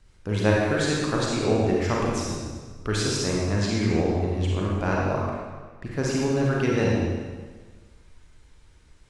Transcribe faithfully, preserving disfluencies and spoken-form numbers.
There's that cursed crusty old Dick Trumpetson, persisting, as usual, in his run of bad luck, because he will never give in.